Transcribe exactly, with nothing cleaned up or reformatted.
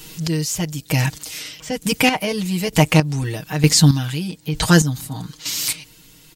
de Sadika. Sadika, elle, vivait à Kaboul avec son mari et trois enfants.